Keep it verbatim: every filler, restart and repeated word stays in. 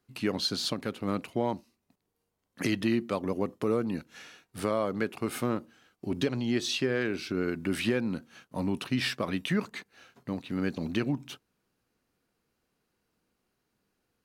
qui en seize cent quatre-vingt-trois, aidé par le roi de Pologne, va mettre fin au dernier siège de Vienne en Autriche par les Turcs. Donc il va mettre en déroute